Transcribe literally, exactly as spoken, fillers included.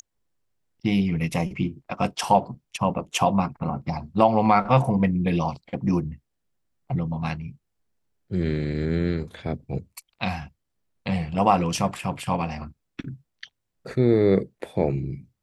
ที่อยู่ในใจพี่แล้วก็ชอบชอบแบบชอบมากตลอดกาลลองลงมาก็คงเป็นเดอะลอร์ดกับดูนอารมณ์ประมาณนี้อืมครับผมอ่าเออแล้วว่าโลชอบชอบชอบอะไรมั้งคือผม